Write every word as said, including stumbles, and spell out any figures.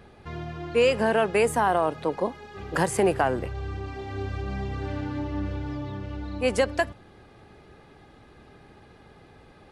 बेघर और बेसहारा औरतों को घर से निकाल दे। ये जब तक